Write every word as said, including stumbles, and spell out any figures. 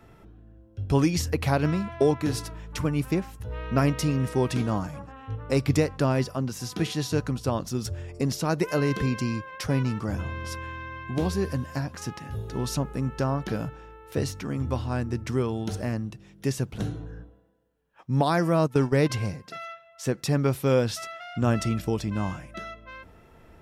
Police Academy, August twenty-fifth, nineteen forty-nine. A cadet dies under suspicious circumstances inside the L A P D training grounds. Was it an accident or something darker festering behind the drills and discipline? Myra the Redhead, September first, nineteen forty-nine.